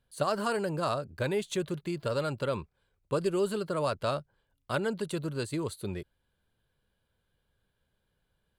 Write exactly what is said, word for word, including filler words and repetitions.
సాధారణంగా గణేష్ చతుర్థి తదనంతరం పది రోజుల తర్వాత అనంత చతుర్దశి వస్తుంది.